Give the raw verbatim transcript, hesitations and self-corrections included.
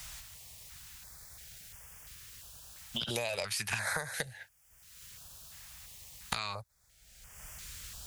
لا لا مش ده. اه.